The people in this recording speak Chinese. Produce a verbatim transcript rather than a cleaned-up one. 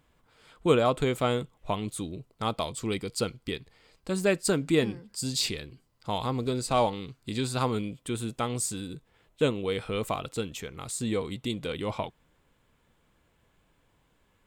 为了要推翻皇族，然后导出了一个政变。但是在政变之前，嗯哦、他们跟沙王，也就是他们就是当时认为合法的政权啦，是有一定的友好。